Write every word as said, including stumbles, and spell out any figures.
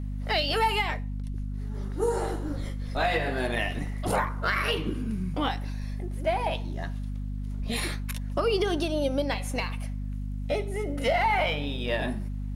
Hey, get back here! Wait a minute. What? It's day. Yeah. What were you doing getting a midnight snack? It's a day.